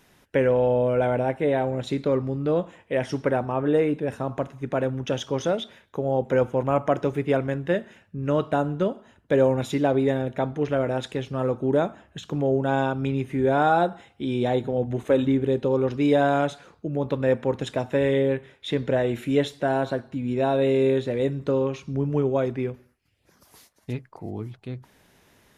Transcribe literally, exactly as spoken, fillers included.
pero la verdad que aún así todo el mundo era súper amable y te dejaban participar en muchas cosas, como pero formar parte oficialmente, no tanto, pero aún así la vida en el campus la verdad es que es una locura, es como una mini ciudad y hay como buffet libre todos los días, un montón de deportes que hacer, siempre hay fiestas, actividades, eventos, muy muy guay, tío. Qué cool, qué